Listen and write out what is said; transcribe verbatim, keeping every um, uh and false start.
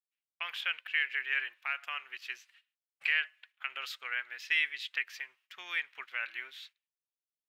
function created here in Python, which is get underscore M A C, which takes in two input values.